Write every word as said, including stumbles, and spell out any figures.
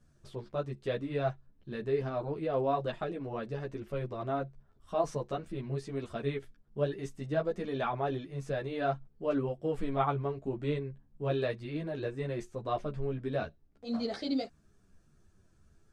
السلطات التشادية لديها رؤية واضحة لمواجهة الفيضانات خاصة في موسم الخريف والاستجابة للأعمال الإنسانية والوقوف مع المنكوبين واللاجئين الذين استضافتهم البلاد.